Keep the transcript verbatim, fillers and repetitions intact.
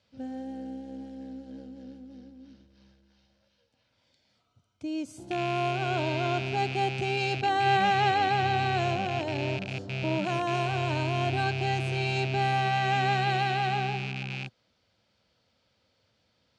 tiszta feketébe, pohár a kezébe,